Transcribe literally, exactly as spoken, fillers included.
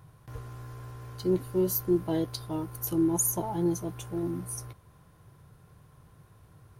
Den größten Beitrag zur Masse eines Atoms.